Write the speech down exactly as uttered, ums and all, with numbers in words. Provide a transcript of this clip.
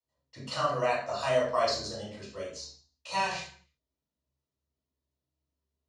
to counteract the higher prices and interest rates. Cash